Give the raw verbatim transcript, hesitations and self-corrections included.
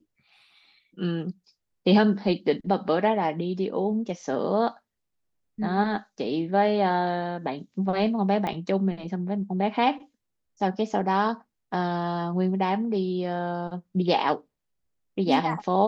Ừ. Thì hôm thì định bữa bữa đó là đi đi uống trà sữa Ừ. đó, chị với ờ, bạn với một con bé bạn chung này, xong với một con bé khác, sau cái sau đó ờ, nguyên một đám đi ờ, đi dạo đi Đi dạo thành dạo. phố.